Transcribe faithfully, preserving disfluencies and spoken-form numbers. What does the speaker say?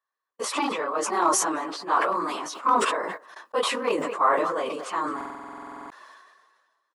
The stranger was now summoned not only as prompter, but to read the part of Lady Townley.